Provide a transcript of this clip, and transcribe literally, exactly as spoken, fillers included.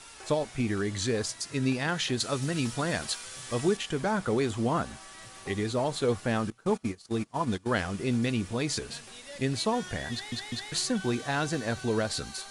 Saltpeter exists in the ashes of many plants, of which tobacco is one. It is also found copiously on the ground in many places, in salt pans, simply as an efflorescence.